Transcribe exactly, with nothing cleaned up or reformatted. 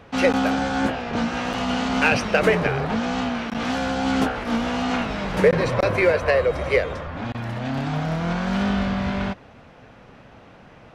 ochenta. Hasta meta. Ve despacio hasta el oficial.